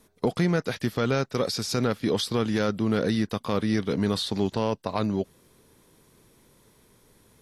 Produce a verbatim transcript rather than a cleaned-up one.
أقيمت احتفالات رأس السنة في أستراليا دون أي تقارير من السلطات عن وقوع